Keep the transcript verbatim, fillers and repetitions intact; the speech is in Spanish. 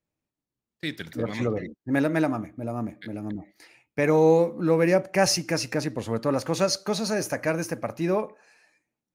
Sí, te Pero sí lo vería. Me la me la mamé, me la mamé, me la mamé. Pero lo vería casi, casi, casi por sobre todas las cosas. Cosas a destacar de este partido.